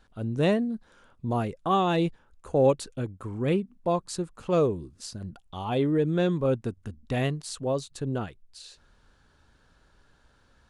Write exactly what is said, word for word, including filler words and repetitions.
And then my eye caught a great box of clothes, and I remembered that the dance was tonight.